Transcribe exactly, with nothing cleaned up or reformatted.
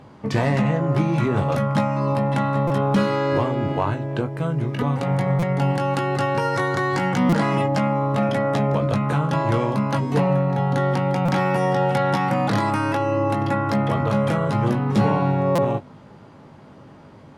Damn dear, one white duck on your wall, one duck on your wall, one duck on your wall.